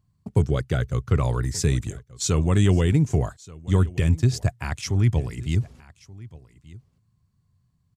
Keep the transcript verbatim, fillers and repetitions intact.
of what Geico could already save you. So what are you waiting for? Your dentist to actually believe you?